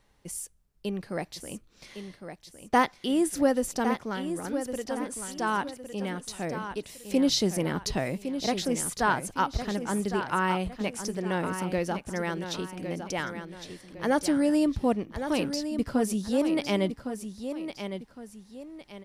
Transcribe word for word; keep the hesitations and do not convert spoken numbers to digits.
incorrectly. Incorrectly. That is where the stomach line runs, but it doesn't start in our toe. It finishes in our toe. It actually starts up kind of under the eye next to the nose and goes up and around the cheek and then down. And that's a really important point because yin energy